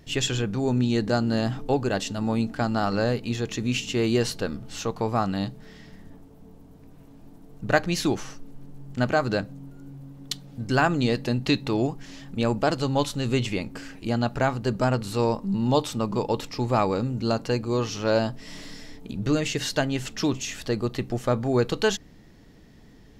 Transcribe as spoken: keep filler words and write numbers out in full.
Cieszę, że było mi je dane ograć na moim kanale i rzeczywiście jestem zszokowany. Brak mi słów. Naprawdę. Dla mnie ten tytuł miał bardzo mocny wydźwięk. Ja naprawdę bardzo mocno go odczuwałem, dlatego że byłem się w stanie wczuć w tego typu fabułę. To też